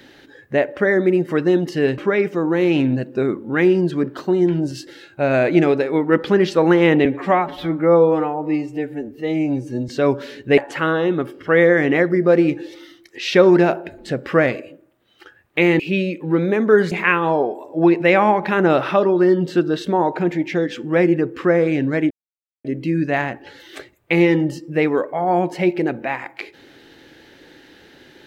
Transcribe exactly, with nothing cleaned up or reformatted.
That prayer meeting for them to pray for rain, that the rains would cleanse, uh, you know, that would replenish the land and crops would grow and all these different things. And so that time of prayer, and everybody showed up to pray. And he remembers how we, they all kind of huddled into the small country church ready to pray and ready to do that. And they were all taken aback